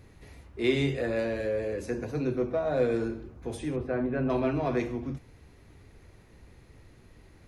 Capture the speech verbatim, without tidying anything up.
Et euh, cette personne ne peut pas euh, poursuivre sa Amida normalement avec beaucoup de